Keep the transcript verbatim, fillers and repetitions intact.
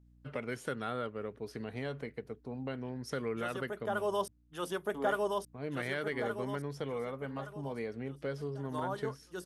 No perdiste nada, pero pues imagínate que te tumben un Yo celular de siempre cargo como... dos, yo siempre Güey, cargo dos, No, yo imagínate siempre que te cargo tumben dos, un yo celular de siempre más cargo como dos. diez mil Yo siempre pesos, cargo no No, yo, manches. yo